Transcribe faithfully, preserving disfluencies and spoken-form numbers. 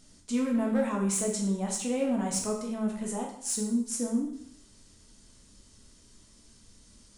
Do you remember how he said to me yesterday when I spoke to him of Cosette, soon, soon?